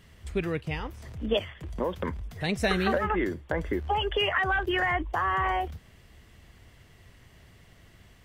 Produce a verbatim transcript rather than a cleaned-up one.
Twitter account? Yes. Awesome. Thanks, Amy. Thank you. Thank you. Thank you. I love you, Ed. Bye.